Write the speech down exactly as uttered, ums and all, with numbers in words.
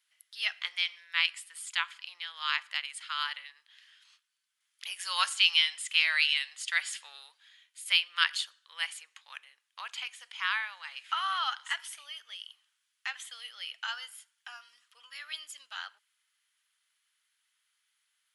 Yep. And then makes the stuff in your life that is hard and exhausting and scary and stressful seem much less important, or takes the power away from oh absolutely absolutely I was um when we were in Zimbabwe